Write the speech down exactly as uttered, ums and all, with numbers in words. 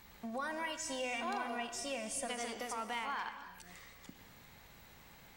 One right here and oh. one right here, so Does that it doesn't fall back. Flap.